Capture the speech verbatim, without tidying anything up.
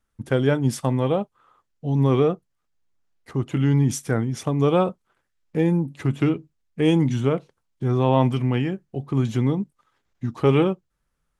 niteleyen insanlara, onlara kötülüğünü isteyen insanlara en kötü, en güzel cezalandırmayı o kılıcının yukarı